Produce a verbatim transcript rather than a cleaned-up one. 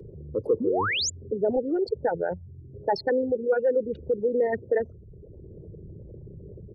A co to jest? Zamówiłam ci kawę. Kaśka mi mówiła, że lubisz podwójny espresso.